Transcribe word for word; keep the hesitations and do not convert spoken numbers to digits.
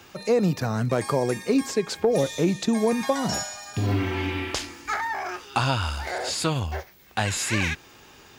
Anytime by calling eight six four, eight two one five. Ah, so I see.